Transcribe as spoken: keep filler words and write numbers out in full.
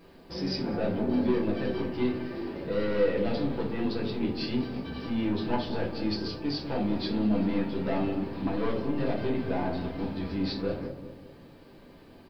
Acessibilidade do governo, até porque é, nós não podemos admitir que os nossos artistas, principalmente no momento da maior vulnerabilidade do ponto de vista